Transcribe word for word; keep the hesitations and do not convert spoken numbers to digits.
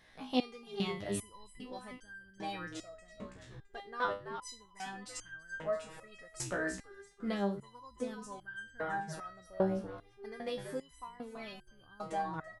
hand in hand as the old people had done when they were children, but not, not to the round tower or to Friedrichsburg. No, the little damsel wound her arms around the boy, and then they flew far away through all Denmark.